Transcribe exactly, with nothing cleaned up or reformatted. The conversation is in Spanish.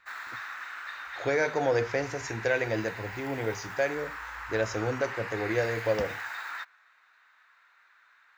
Juega como defensa central en el Deportivo Universitario de la Segunda Categoría de Ecuador.